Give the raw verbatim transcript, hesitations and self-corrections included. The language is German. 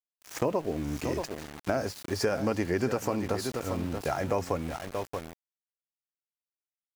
Förderungen geht. Förderung. Na, es ist ja immer die Rede davon, dass ähm, der Einbau von